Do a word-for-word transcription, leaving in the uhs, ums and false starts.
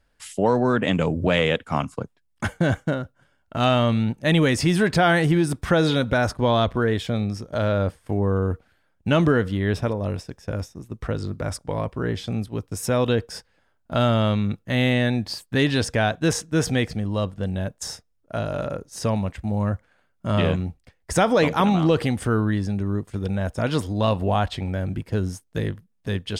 forward and away at conflict. um, anyways, he's retiring. He was the president of basketball operations uh, for a number of years, had a lot of success as the president of basketball operations with the Celtics. Um, and they just got this, this makes me love the Nets uh, so much more. Um, yeah. Cause I've like, I'm looking for a reason to root for the Nets. I just love watching them because they've, they've just